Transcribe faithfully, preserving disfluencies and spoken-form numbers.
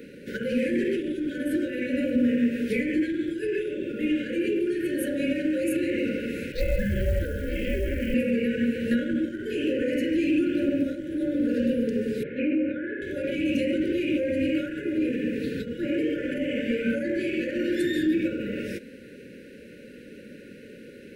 அந்த எழுத்து போன மனசு பயங்கர உண்மை எழுத்துதான் போயிடும் அப்படின்னு அறிக்கை கூட சில சமயங்கள் போய் சொல்லிடலாம். நான் பார்த்து இந்த வெளிச்சத்தை இன்னொருத்தரும் பார்க்கணும் உங்களுக்கு காணாம போயிட்டு இந்த ஜென்மத்துக்கு என் குழந்தையை காட்ட முடியாது. அப்ப என்ன பண்றேன், என் குழந்தையை கருத்து வச்சு தூக்கிப்பாங்க.